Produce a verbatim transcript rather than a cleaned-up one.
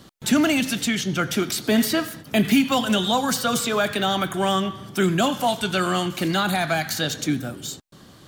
Too many institutions are too expensive, and people in the lower socioeconomic rung, through no fault of their own, cannot have access to those.